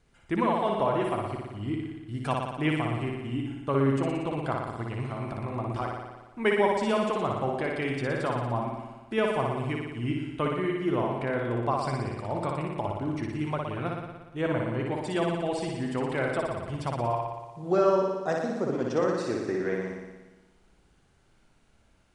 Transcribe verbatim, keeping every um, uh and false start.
點樣看待呢份協議，以及呢份協議對中東格局嘅影響等等問題？美國之音中文部嘅記者就問：呢一份協議對於伊朗嘅老百姓嚟講，究竟代表住啲乜嘢呢？呢一名美國之音波斯語組嘅執行編輯話 ：Well, I think for the majority of the Iranian